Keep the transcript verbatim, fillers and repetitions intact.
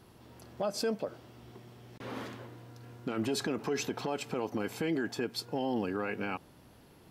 A lot simpler. Now I'm just going to push the clutch pedal with my fingertips only right now.